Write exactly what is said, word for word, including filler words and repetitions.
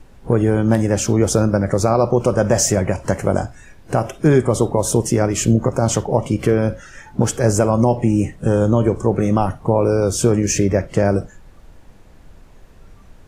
hogy mennyire súlyos az embernek az állapota, de beszélgettek vele. Tehát ők azok a szociális munkatársak, akik most ezzel a napi nagyobb problémákkal, szörnyűségekkel